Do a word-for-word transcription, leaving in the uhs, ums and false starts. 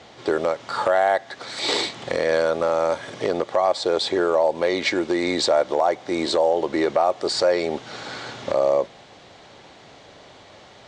they're not cracked. And uh, in the process here, I'll measure these. I'd like these all to be about the same uh,